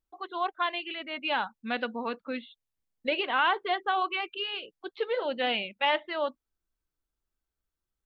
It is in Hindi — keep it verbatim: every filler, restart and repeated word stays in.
कुछ और खाने के लिए दे दिया, मैं तो बहुत खुश। लेकिन आज ऐसा हो गया कि कुछ भी हो जाए, पैसे हो